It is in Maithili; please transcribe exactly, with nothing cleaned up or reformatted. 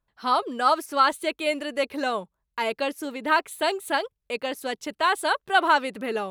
हम नव स्वास्थ्य केन्द्र देखलहुँ आ एकर सुविधाक सङ्ग सङ्ग एकर स्वच्छतासँ प्रभावित भेलहुँ।